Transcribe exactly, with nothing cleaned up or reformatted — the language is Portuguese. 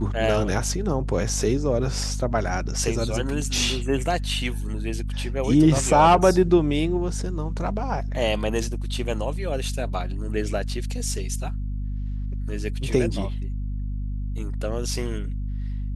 É. Não, não é assim não, pô. É seis horas trabalhadas. Seis, seis horas, horas no legislativo. No executivo é oito, nove horas. E sábado e domingo você não trabalha. É, mas no executivo é nove horas de trabalho. No legislativo que é seis, tá? No executivo Entendi. é nove. Então, assim...